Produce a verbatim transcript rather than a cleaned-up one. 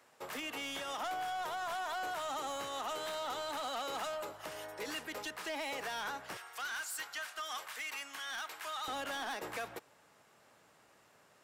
फिर दिल विच तेरा वास जदों फिर ना पारा कब